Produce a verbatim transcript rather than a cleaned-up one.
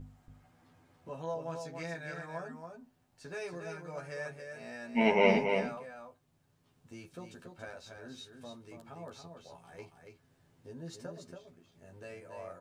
Well, hello well, once, once again, again everyone. everyone. Today, Today we're going to go ahead and mm-hmm. take out the filter capacitors from the power supply in this television. And they are